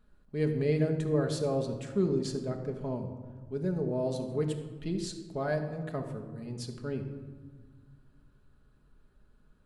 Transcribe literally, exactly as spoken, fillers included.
We have made unto ourselves a truly seductive home, within the walls of which peace, quiet, and comfort reign supreme.